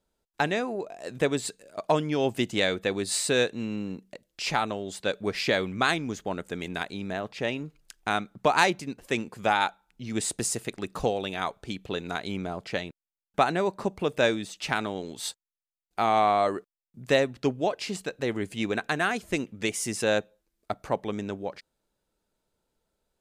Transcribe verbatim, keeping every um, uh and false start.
I know there was, on your video, there was certain channels that were shown. Mine was one of them in that email chain. Um, but I didn't think that you were specifically calling out people in that email chain. But I know a couple of those channels are, they're the watches that they review. And, and I think this is a, a problem in the watch.